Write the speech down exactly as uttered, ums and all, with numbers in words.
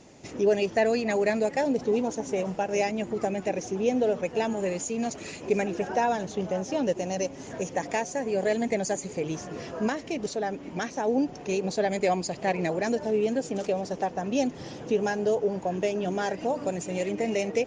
Y bueno, y estar hoy inaugurando acá, donde estuvimos hace un par de años justamente recibiendo los reclamos de vecinos que manifestaban su intención de tener estas casas, digo, realmente nos hace feliz. Más que más aún que no solamente vamos a estar inaugurando estas viviendas, sino que vamos a estar también firmando un convenio marco con el señor intendente